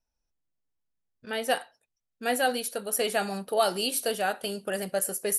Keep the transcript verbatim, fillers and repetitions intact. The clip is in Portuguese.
Mas a, mas a lista, você já montou a lista? Já tem, por exemplo, essas